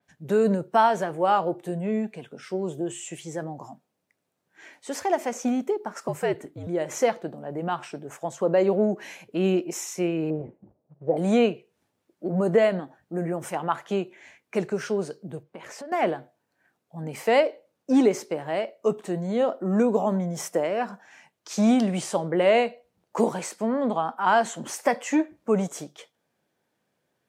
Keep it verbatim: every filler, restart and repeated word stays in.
de ne pas avoir obtenu quelque chose de suffisamment grand. Ce serait la facilité parce qu'en fait, il y a certes dans la démarche de François Bayrou et ses alliés au MoDem le lui ont fait remarquer quelque chose de personnel. En effet, il espérait obtenir le grand ministère qui lui semblait correspondre à son statut politique.